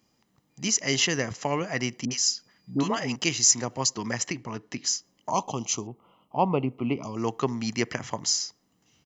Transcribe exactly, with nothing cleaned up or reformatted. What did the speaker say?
This ensures that foreign entities do not engage in Singapore's domestic politics or control or manipulate our local media platforms.